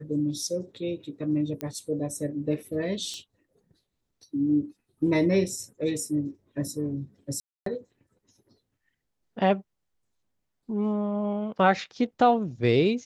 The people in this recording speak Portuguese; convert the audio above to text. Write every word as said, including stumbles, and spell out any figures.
do não sei o que, que também já participou da série The Flash. Não é nesse? É esse, essa, essa série? É, hum, acho que talvez